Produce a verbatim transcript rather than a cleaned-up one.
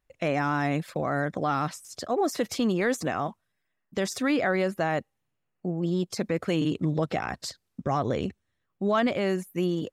A I for the last almost fifteen years now. There's three areas that we typically look at broadly. One is the